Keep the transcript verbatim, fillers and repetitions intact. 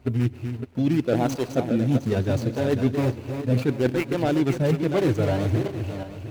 कभी पूरी तरह से खत्म नहीं किया जा सका है, क्योंकि दहशतगर्दी के माली वसाइल के बड़े ज़राए हैं।